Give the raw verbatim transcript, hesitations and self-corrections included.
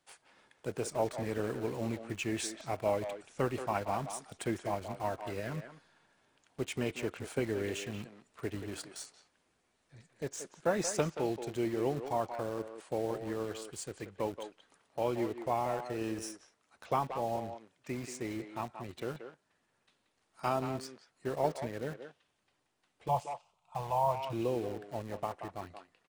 that this alternator will only produce about thirty-five amps at two thousand R P M, which makes your configuration pretty useless. It's very simple to do your own power curve for your specific boat. All you require is a clamp-on D C amp meter and your alternator, plus a large load on your battery bank.